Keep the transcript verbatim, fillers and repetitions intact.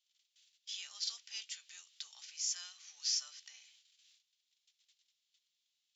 He also paid tribute to officers who served there.